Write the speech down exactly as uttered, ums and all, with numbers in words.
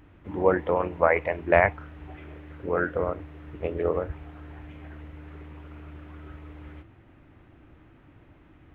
dual tone white and black, dual tone Range Rover.